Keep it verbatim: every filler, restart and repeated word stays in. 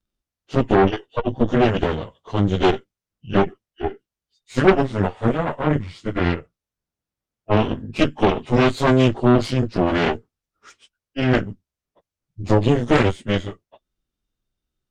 ちょっと俺、タバコくれみたいな感じで、やって、すごい私今早歩きしてて、あ結構友達さんに高身長で、普通にジョギングくらいのスペース